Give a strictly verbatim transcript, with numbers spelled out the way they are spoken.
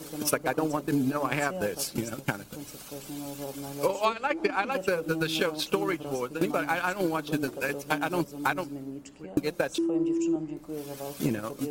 It's like I don't want them to know I have this, you know, kind of thing. Oh, I like the I like the the, the show Storage Wars. Anybody? I, I don't watch it. I, I don't I don't get that. You know.